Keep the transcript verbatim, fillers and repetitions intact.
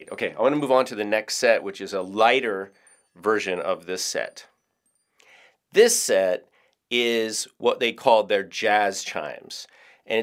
Okay, I want to move on to the next set, which is a lighter version of this set. This set is what they call their jazz chimes.